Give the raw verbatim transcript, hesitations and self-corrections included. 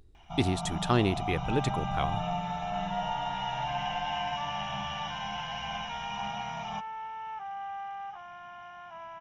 It is too tiny to be a political power.